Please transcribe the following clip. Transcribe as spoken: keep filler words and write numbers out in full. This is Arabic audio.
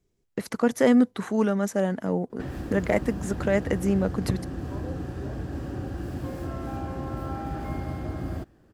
افتكرت ايام الطفولة مثلا، او رجعتك ذكريات قديمة كنت